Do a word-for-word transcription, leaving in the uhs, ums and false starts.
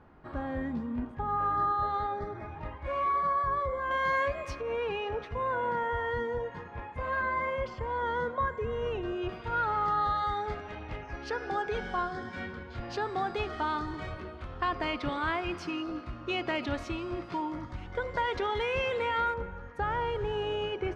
奔放，若问青春在什么地方？什么地方？什么地方？它带着爱情，也带着幸福，更带着力量，在你的